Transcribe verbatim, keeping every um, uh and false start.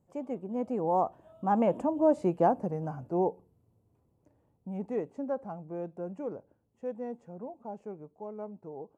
진득이네디워 마메 첨거시가 드리나도 니들 친다 당부에 던줄라 최대 저롱 가쇼기 꼴람도